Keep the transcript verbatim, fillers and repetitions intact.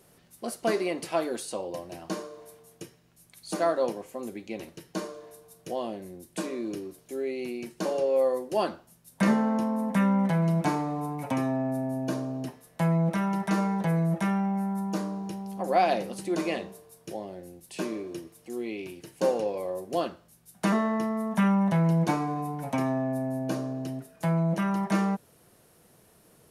Let's play the entire solo now. Start over from the beginning. One, two, three, four, one. Alright, let's do it again. One, two, three, four, one.